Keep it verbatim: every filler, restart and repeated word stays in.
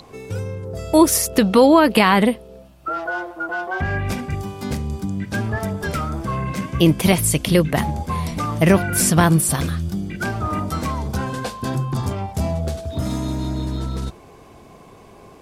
Ostbågar. Intresseklubben. Råttsvansarna.